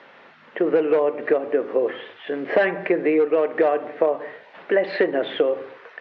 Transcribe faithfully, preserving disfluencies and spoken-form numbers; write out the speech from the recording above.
to the Lord God of hosts, and thanking thee, O Lord God, for blessing us so